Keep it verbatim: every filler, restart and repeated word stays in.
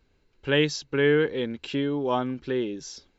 Place Blue in queue one please.